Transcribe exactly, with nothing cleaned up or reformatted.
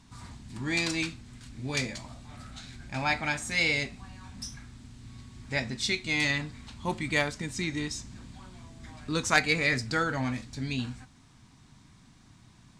really well. And like when I said that the chicken, hope you guys can see this, looks like it has dirt on it to me.